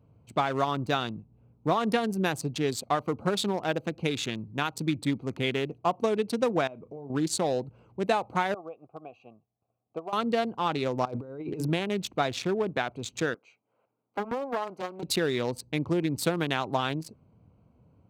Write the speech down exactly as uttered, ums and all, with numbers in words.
by Ron Dunn. Ron Dunn's messages are for personal edification, not to be duplicated, uploaded to the web, or resold without prior written permission. The Ron Dunn audio library is managed by Sherwood Baptist Church. For more Ron Dunn materials, including sermon outlines,